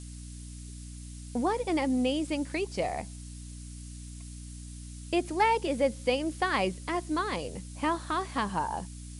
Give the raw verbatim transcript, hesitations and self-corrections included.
What an amazing creature! Its leg is the same size as mine. Ha ha ha ha.